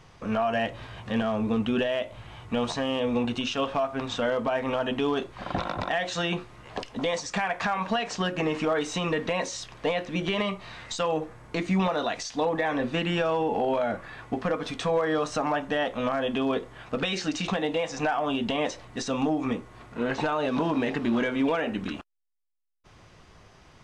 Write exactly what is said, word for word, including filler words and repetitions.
and all that, and um, we're gonna do that. You know what I'm saying? We're gonna get these shows popping so everybody can know how to do it. Actually, the dance is kind of complex looking if you already seen the dance thing at the beginning. So if you want to like slow down the video, or we'll put up a tutorial or something like that on how to do it. But basically, Teach Me How to Dance is not only a dance, it's a movement. It's not only a movement, it could be whatever you want it to be.